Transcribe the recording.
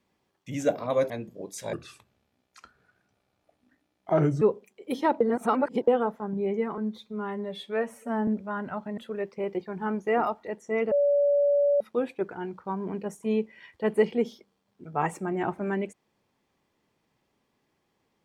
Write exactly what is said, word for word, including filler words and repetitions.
diese Arbeit ein Brotzeit? Also, ich habe in einer Lehrerfamilie und meine Schwestern waren auch in der Schule tätig und haben sehr oft erzählt, dass sie zum Frühstück ankommen und dass sie tatsächlich, weiß man ja auch, wenn man nichts